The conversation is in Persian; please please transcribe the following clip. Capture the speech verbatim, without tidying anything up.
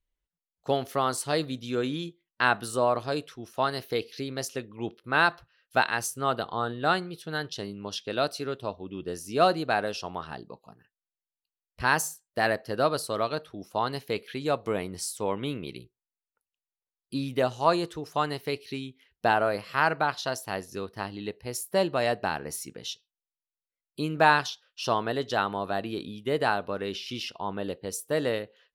کنفرانس‌های ویدیویی، ابزارهای طوفان فکری مثل گروپ مپ و اسناد آنلاین میتونن چنین مشکلاتی رو تا حدود زیادی برای شما حل بکنن. پس در ابتدا به سراغ طوفان فکری یا برین استورمینگ میریم. ایده های طوفان فکری برای هر بخش از تجزیه و تحلیل پستل باید بررسی بشه. این بخش شامل جمع‌آوری ایده درباره شش عامل پستل